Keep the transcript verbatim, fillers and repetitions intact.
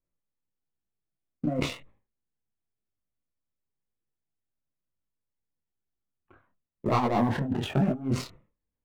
ماشي. لا لا، ما فهمتش، فاهم.